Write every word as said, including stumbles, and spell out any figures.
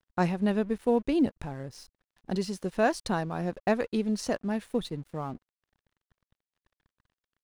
I have never before been at Paris, and it is the first time I have ever even set my foot in France.